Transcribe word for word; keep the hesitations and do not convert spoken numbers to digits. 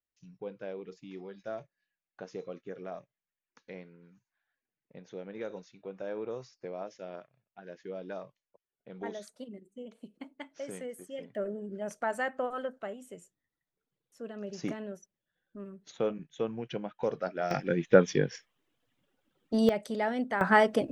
cincuenta euros ida y vuelta casi a cualquier lado. En, en Sudamérica con cincuenta euros te vas a, a la ciudad al lado, en A la bus. esquina, sí. Eso Sí, es sí, sí. cierto. Y nos pasa a todos los países Sí, suramericanos. Mm. son, son mucho más cortas las, las distancias. Y aquí la ventaja de que